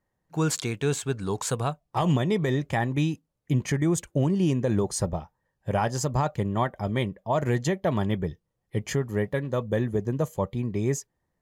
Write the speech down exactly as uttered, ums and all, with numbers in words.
equal status with Lok Sabha? A money bill can be introduced only in the Lok Sabha. Rajya Sabha cannot amend or reject a money bill. It should return the bill within the fourteen days